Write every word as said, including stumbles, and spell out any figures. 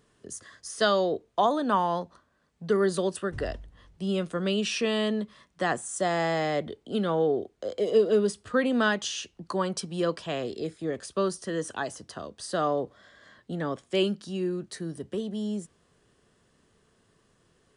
So all in all, the results were good. The information that said, you know, it, it was pretty much going to be okay if you're exposed to this isotope. So, you know, thank you to the babies.